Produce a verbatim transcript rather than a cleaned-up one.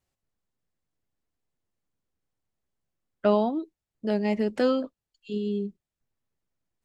Đúng. Rồi ngày thứ tư thì